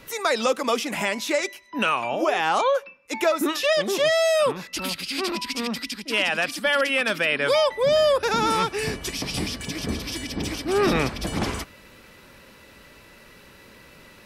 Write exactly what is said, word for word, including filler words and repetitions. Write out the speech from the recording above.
Seen my locomotion handshake? No. Well, it goes choo-choo! Yeah, that's very innovative. Woo-woo! Hmm.